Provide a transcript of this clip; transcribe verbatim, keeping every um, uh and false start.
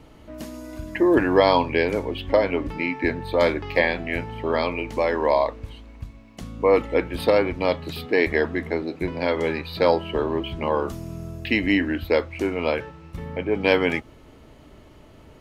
Toured around in it. Was kind of neat inside a canyon surrounded by rocks. But I decided not to stay here because it didn't have any cell service nor T V reception, and I, I didn't have any